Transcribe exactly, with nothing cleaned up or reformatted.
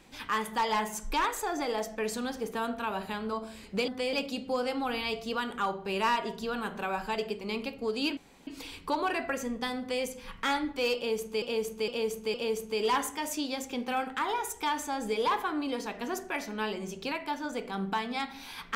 Hasta las casas de las personas que estaban trabajando del, del equipo de Morena y que iban a operar y que iban a trabajar y que tenían que acudir como representantes ante este, este, este, este, las casillas, que entraron a las casas de la familia, o sea, casas personales, ni siquiera casas de campaña,